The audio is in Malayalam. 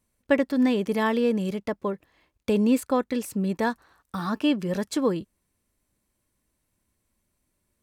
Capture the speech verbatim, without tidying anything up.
പ്പെടുത്തുന്ന എതിരാളിയെ നേരിട്ടപ്പോൾ ടെന്നീസ് കോർട്ടിൽ സ്മിത ആകെ വിറച്ചുപോയി.